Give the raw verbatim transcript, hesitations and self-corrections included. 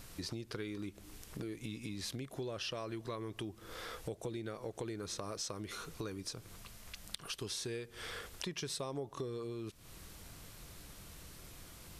iz Nitre ili iz Mikulaša, ali uglavnom tu okolina, okolina sa, samih Levica. Što se tiče samog